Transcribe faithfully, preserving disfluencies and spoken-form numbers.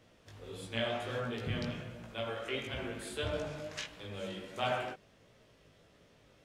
Let us now turn to hymn number eight hundred seven in the back.